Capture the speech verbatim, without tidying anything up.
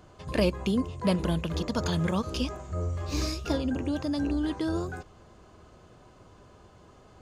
rating dan penonton kita bakalan meroket. Kalian berdua tenang dulu dong.